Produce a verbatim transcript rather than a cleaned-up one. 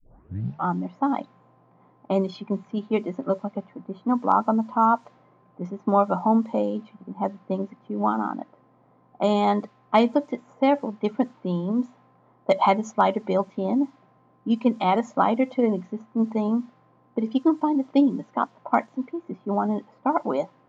on their side. And as you can see here, it doesn't look like a traditional blog on the top. This is more of a home page. You can have the things that you want on it. And I looked at several different themes that had a slider built in. You can add a slider to an existing theme, but if you can find a theme that's got the parts and pieces you want to start with,